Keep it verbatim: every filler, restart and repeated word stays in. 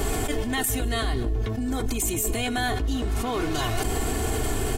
Nacional. Notisistema informa.